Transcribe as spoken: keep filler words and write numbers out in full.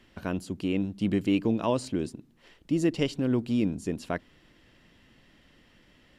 heranzugehen, die Bewegung auslösen. Diese Technologien sind zwar